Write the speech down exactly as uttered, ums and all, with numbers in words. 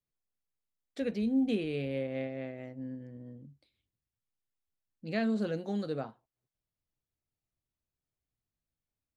这个景点，你刚才说是人工的对吧？